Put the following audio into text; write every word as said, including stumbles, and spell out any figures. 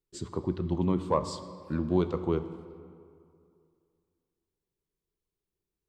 в какой-то дурной фарс. Любое такое